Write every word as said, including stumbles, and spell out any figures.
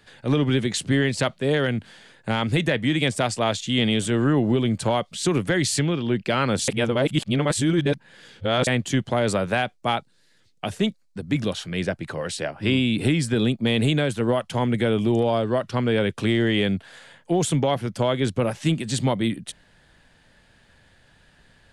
a little bit of experience up there. And um, he debuted against us last year, and he was a real willing type, sort of very similar to Luke Garner. The other way, you know, my Zulu did uh, two players like that. But I think the big loss for me is Api Koroisau. He he's the link man. He knows the right time to go to Luai, right time to go to Cleary, and awesome buy for the Tigers. But I think it just might be